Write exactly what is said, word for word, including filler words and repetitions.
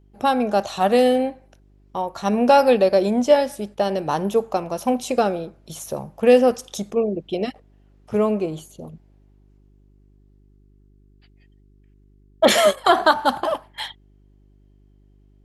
도파민과 다른 어, 감각을 내가 인지할 수 있다는 만족감과 성취감이 있어. 그래서 기쁨을 느끼는 그런 게 있어.